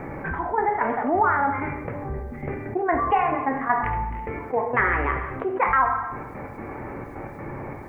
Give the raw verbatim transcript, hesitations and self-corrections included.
เขาควรจะสั่งแต่เมื่อวานแล้วไหมนี่มันแกล้งชัดๆพวกนายอ่ะคิดจะเอา